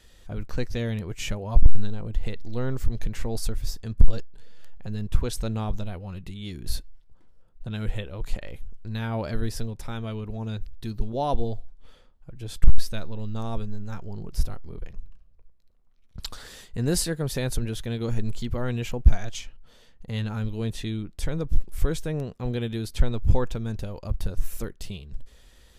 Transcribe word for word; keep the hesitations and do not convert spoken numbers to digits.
I would click there and it would show up, and then I would hit learn from control surface input and then twist the knob that I wanted to use. Then I would hit OK. Now every single time I would want to do the wobble, I would just twist that little knob and then that one would start moving. In this circumstance, I'm just going to go ahead and keep our initial patch, and I'm going to turn the first thing I'm going to do is turn the portamento up to thirteen.